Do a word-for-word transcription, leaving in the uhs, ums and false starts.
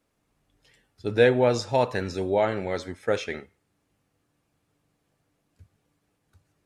The day was hot and the wine was refreshing.